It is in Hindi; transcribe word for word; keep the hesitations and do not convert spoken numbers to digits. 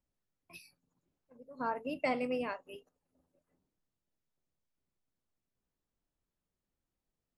अभी तो हार गई, पहले में ही हार गई।